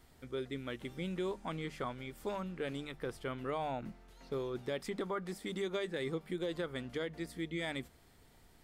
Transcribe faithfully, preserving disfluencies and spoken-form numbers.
enable the multi-window on your Xiaomi phone running a custom ROM. So that's it about this video guys. I hope you guys have enjoyed this video, and if